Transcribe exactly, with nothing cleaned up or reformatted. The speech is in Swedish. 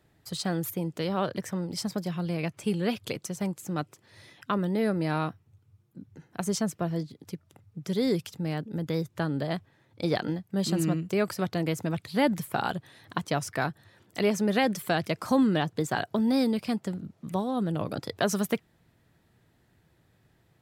så känns det inte, jag har liksom, det känns som att jag har legat tillräckligt. Så jag tänkte som att, ja men nu om jag, alltså det känns bara typ drygt med, med dejtande igen. Men det känns mm. som att det har också varit en grej som jag varit rädd för att jag ska, eller jag som är rädd för att jag kommer att bli så här, åh nej, nu kan jag inte vara med någon typ. Alltså fast det